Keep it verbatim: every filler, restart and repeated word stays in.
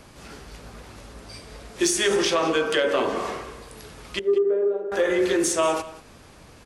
इसलिए खुशामदीद कहता हूं कि पहला तहरीक इंसाफ